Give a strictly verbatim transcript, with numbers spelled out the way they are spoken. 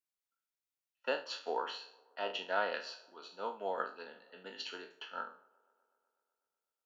Thenceforth, Agenius was no more than an administrative term.